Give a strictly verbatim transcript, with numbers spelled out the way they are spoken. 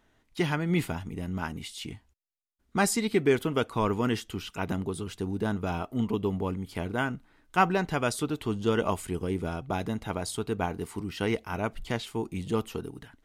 که همه میفهمیدن معنیش چیه. مسیری که برتون و کاروانش توش قدم گذاشته بودن و اون رو دنبال میکردن قبلا توسط تجار آفریقایی و بعداً توسط برده فروشای عرب کشف و ایجاد شده بودن